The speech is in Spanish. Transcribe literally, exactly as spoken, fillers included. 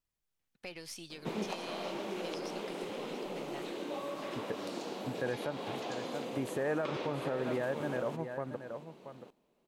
Pero sí, yo creo que eso es lo que te puedo recomendar. Inte- Interesante, interesante. Dice la responsabilidad de tener ojos cuando